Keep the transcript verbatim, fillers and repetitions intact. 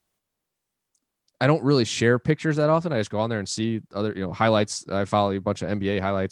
I don't really share pictures that often. I just go on there and see other, you know, highlights. I follow a bunch of N B A highlight